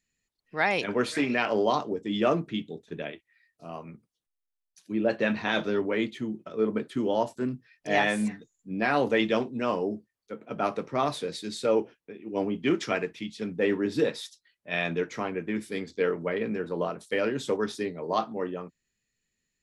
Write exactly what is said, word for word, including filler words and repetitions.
Right. And we're seeing that a lot with the young people today. Um, we let them have their way too a little bit too often, and yes. now they don't know the, about the processes. So when we do try to teach them, they resist, and they're trying to do things their way, and there's a lot of failures. So we're seeing a lot more young